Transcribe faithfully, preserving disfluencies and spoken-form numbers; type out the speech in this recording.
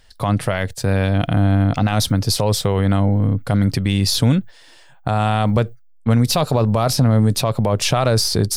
contract uh, uh, announcement is also, you know, coming to be soon. Uh, but when we talk about Barca and when we talk about Charas, it's